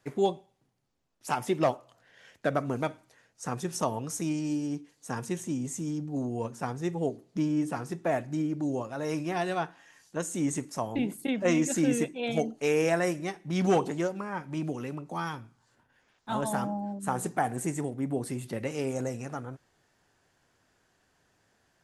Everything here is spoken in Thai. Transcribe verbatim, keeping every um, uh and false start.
ไอ้พวกสามสิบหรอกแต่แบบเหมือนแบบสามสิบสอง C สามสิบสี่ C บวกสามสิบหก B สามสิบแปด B บวกอะไรอย่างเงี้ยใช่ป่ะแล้วสี่สิบสองเอ้ยสี่สิบหก A อะไรอย่างเงี้ย B บวกจะเยอะมาก B บวกเล็กมันกว้างเออสามสามสิบแปดถึงสี่สิบหก B บวกสี่สิบเจ็ดได้ A อะไรอย่างเงี้ยตอนนั้น